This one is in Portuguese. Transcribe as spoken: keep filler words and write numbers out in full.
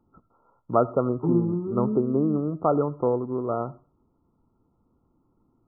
Basicamente, uhum. não tem nenhum paleontólogo lá